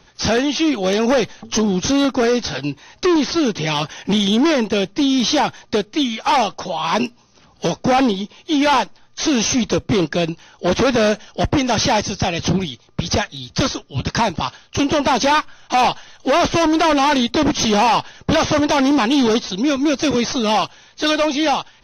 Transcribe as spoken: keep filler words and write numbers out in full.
程序委员会组织规程第四条里面的第一项的第二款，我关于议案次序的变更，我觉得我变到下一次再来处理比较宜，这是我的看法，尊重大家啊！我要说明到哪里？对不起哈、啊，不要说明到你满意为止，没有没有这回事啊，这个东西啊。